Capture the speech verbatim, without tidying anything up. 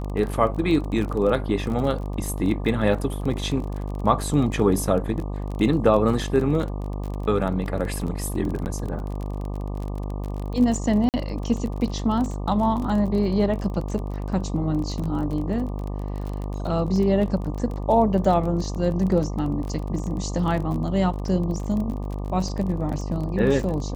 e, farklı bir ırk olarak yaşamamı isteyip beni hayatta tutmak için maksimum çabayı sarf edip benim davranışlarımı öğrenmek, araştırmak isteyebilir mesela. Yine seni kesip biçmez ama hani bir yere kapatıp, kaçmaman için haliyle bir yere kapatıp orada davranışlarını gözlemleyecek. Bizim işte hayvanlara yaptığımızın başka bir versiyonu gibi bir Evet. şey olacak.